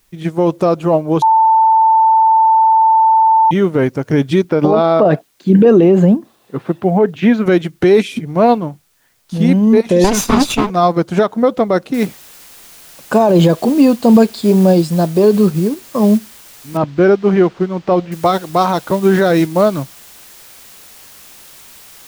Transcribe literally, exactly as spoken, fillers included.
de voltar de um almoço. Velho, tu acredita? Opa, lá... que beleza, hein? Eu fui pra um rodízio, velho, de peixe, mano. Que hum, peixe sensacional, velho. Tu já comeu tambaqui? Cara, já comi o tambaqui, mas na beira do rio, não. Na beira do rio, eu fui num tal de bar... barracão do Jair, mano.